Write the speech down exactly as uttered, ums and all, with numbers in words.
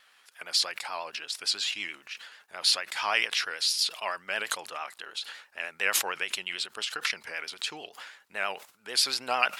and a psychologist. This is huge. Now, psychiatrists are medical doctors, and therefore they can use a prescription pad as a tool. Now, this is not